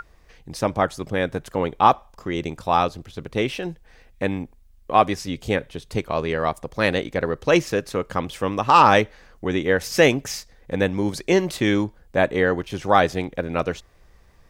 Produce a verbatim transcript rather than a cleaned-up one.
In some parts of the planet, that's going up, creating clouds and precipitation. And obviously, you can't just take all the air off the planet. You got to replace it, so it comes from the high, where the air sinks, and then moves into that air which is rising at another.